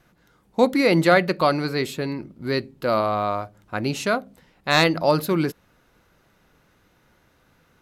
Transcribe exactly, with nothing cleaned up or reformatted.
Hope you enjoyed the conversation with uh, Anisha and also listen.